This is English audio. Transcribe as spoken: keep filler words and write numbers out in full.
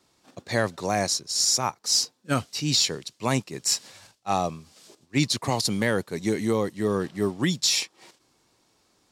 a pair of glasses, socks, yeah. T-shirts, blankets, um, reads across America. Your your your your reach